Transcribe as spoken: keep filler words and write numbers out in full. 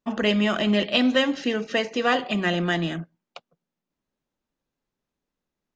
un premio en el Emden Film Festival en Alemania.